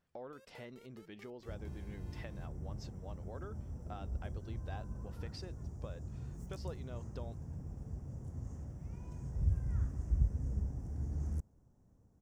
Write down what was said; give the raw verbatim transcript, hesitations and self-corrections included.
order ten individuals rather than doing ten at once in one order. Uh, I believe that will fix it, but just to let you know, don't